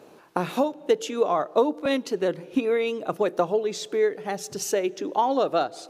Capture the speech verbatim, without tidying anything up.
I hope that you are open to the hearing of what the Holy Spirit has to say to all of us